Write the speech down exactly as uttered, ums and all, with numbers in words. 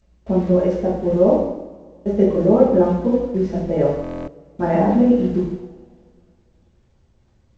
Cuando está puro, es de color blanco grisáceo, maleable y duro.